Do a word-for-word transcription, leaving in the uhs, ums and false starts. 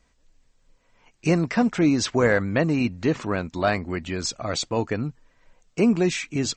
In countries where many different languages are spoken, English is